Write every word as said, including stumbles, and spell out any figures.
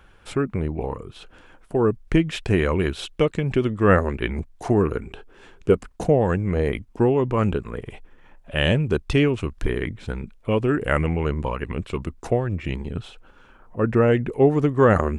Certainly was, for a pig's tail is stuck into the ground in Courland, that the corn may grow abundantly, and the tails of pigs and other animal embodiments of the corn genius are dragged over the ground